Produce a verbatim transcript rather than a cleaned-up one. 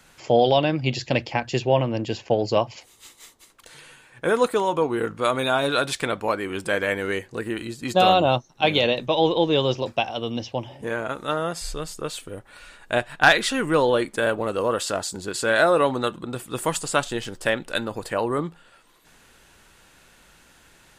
fall on him. He just kind of catches one and then just falls off. It did look a little bit weird, but I mean, I I just kind of bought he was dead anyway. Like he, he's, he's no, done. No, no, I yeah. get it. But all all the others look better than this one. Yeah, no, that's that's that's fair. Uh, I actually really liked uh, one of the other assassins. It's uh, earlier on when, when the, the first assassination attempt in the hotel room.